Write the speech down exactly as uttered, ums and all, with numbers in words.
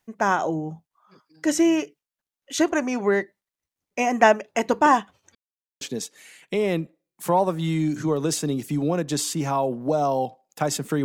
Tao. Mm. Kasi siyempre may work, eh ang dami, eto pa. And for all of you who are listening, if you want to just see how well Tyson Fury